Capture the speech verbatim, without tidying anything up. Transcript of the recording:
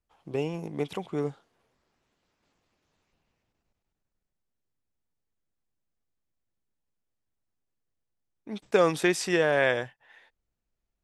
Bem, bem tranquila. Então, não sei se é.